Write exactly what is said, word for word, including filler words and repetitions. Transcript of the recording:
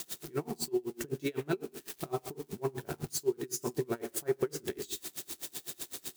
you know, so twenty milliliters uh, to one gram, so it is something like five percentage.